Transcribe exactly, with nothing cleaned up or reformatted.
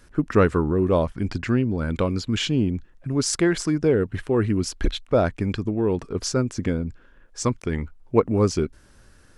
Hoopdriver rode off into dreamland on his machine and was scarcely there before he was pitched back into the world of sense again. Something, what was it?